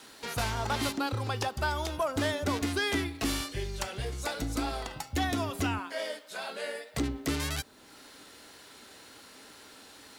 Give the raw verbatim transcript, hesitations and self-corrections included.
Esa bachata, rumba, ya está un bolero, sí. Échale salsa. ¿Qué goza? Échale.